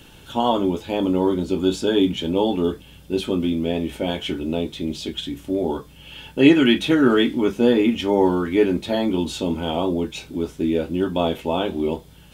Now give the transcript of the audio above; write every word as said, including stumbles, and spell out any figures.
common with Hammond organs of this age and older, this one being manufactured in nineteen sixty-four. They either deteriorate with age or get entangled somehow which, with the uh, nearby flywheel,